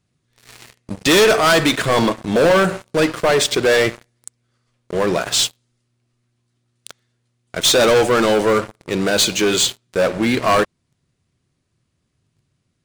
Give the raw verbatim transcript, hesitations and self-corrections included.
Did I become more like Christ today or less? I've said over and over in messages that we are